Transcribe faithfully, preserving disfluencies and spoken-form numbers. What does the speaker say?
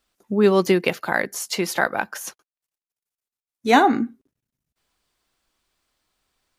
we will do gift cards to Starbucks. Yum.